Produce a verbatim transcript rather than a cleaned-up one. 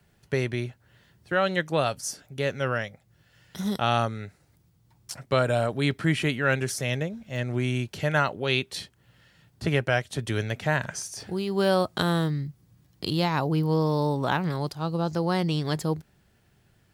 baby. Throw in your gloves. Get in the ring. um, but uh, we appreciate your understanding, and we cannot wait to get back to doing the cast. We will, um, yeah, we will, I don't know, we'll talk about the wedding. Let's hope